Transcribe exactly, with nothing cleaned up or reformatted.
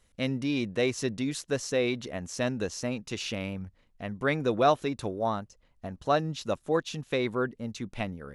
Indeed, they seduce the sage and send the saint to shame, and bring the wealthy to want, and plunge the fortune-favored into penury.